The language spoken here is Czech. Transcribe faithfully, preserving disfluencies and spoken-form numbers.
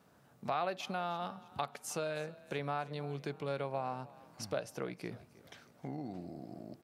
Válečná akce, primárně multiplayerová z P S tři. Uh.